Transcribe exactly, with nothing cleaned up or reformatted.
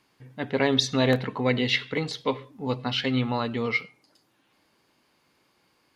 опираемся на ряд руководящих принципов в отношении молодежи.